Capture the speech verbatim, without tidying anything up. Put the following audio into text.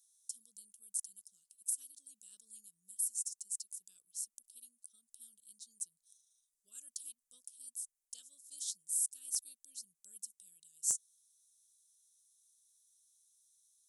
tumbled in towards ten o'clock, excitedly babbling a mess of statistics about reciprocating compound engines and watertight bulkheads, devilfish and skyscrapers and birds of paradise.